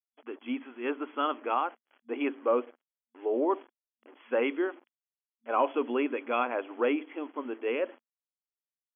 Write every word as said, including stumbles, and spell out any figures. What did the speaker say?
that Jesus is the Son of God, that He is both Lord and Savior, and also believe that God has raised Him from the dead,